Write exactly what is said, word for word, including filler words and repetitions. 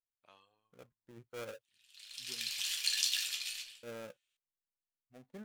Oh. lebih ke game, ke mungkin